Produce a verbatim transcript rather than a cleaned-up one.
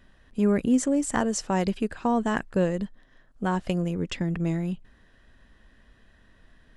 "You were easily satisfied if you call that good," laughingly returned Mary.